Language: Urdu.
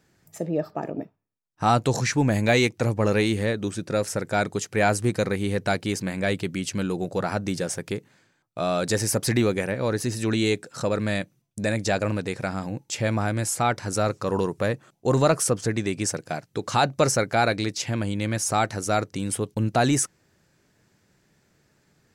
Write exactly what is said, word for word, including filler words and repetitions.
سبھی اخباروں میں. ہاں تو خوشبو، مہنگائی ایک طرف بڑھ رہی ہے، دوسری طرف سرکار کچھ پریاس بھی کر رہی ہے تاکہ اس مہنگائی کے بیچ میں لوگوں کو راحت دی جا سکے، جیسے سبسڈی وغیرہ ہے. اور اسی سے جڑی ایک خبر میں دینک جاگرن میں دیکھ رہا ہوں، چھ ماہ میں ساٹھ ہزار کروڑ روپے ارورک سبسڈی دے گی سرکار. تو کھاد پر سرکار اگلے چھ مہینے میں ساٹھ ہزار تین سو انتالیس